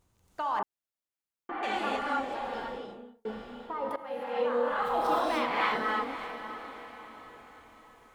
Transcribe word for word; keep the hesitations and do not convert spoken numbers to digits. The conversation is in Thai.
ก่อนใครจะไปรู้ว่าเขาคิดแบบนั้น